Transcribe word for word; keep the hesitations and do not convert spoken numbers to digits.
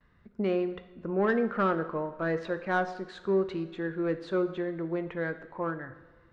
nicknamed the Morning Chronicle by a sarcastic schoolteacher who had sojourned a winter at the corner.